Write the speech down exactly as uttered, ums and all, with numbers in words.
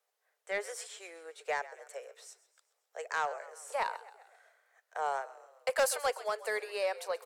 There's this huge gap in the tapes. Like, hours. Yeah. Um, it goes from, like, one thirty a.m. to, like,